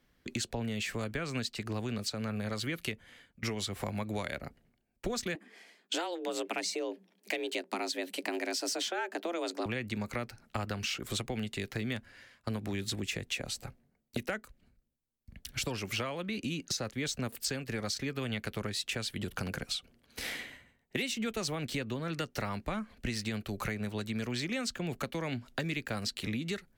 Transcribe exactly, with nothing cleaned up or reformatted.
исполняющего обязанности главы национальной разведки Джозефа Магуайра. После жалобу запросил Комитет по разведке Конгресса США, который возглавляет демократ Адам Шиф. Запомните это имя, оно будет звучать часто. Итак, что же в жалобе и, соответственно, в центре расследования, которое сейчас ведет Конгресс? Речь идет о звонке Дональда Трампа президенту Украины Владимиру Зеленскому, в котором американский лидер